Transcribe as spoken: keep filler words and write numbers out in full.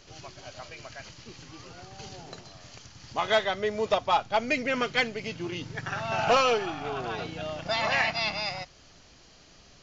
Kambing makan. Maka kambing muntah Pak. Kambing dia makan pergi curi. Ayo.